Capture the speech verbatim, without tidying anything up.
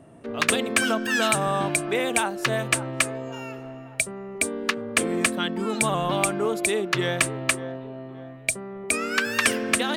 When you pull up, pull up, better say. You can do more, no stay there. Don't